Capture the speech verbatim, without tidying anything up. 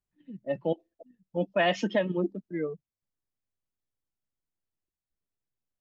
É, con- confesso que é muito frio.